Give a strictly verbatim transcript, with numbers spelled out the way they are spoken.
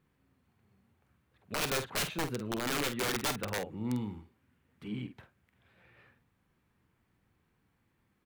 One of those questions that none of you already did the whole, mmm, deep.